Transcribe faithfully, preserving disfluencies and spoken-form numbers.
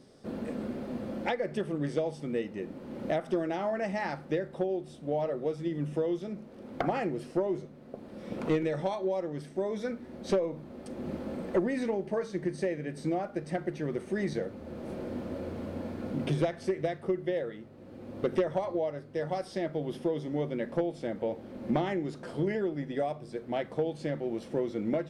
I got different results than they did. After an hour and a half, their cold water wasn't even frozen. Mine was frozen. And their hot water was frozen. So a reasonable person could say that it's not the temperature of the freezer, because that, that could vary. But their hot water, their hot sample was frozen more than their cold sample. Mine was clearly the opposite. My cold sample was frozen much